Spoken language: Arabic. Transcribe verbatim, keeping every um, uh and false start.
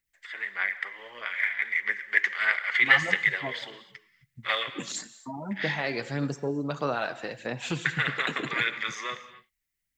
اتخانق معاك؟ طب هو يعني بت- بتبقى في ما لسه عملتش كده حاجة مبسوط. اه. ما عملتش حاجة فاهم، بس لازم آخد على قفاه فاهم. بالظبط.